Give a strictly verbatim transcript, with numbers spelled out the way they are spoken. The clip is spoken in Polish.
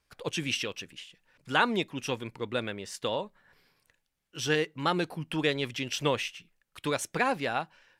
Oczywiście, oczywiście. Dla mnie kluczowym problemem jest to, że mamy kulturę niewdzięczności, która sprawia,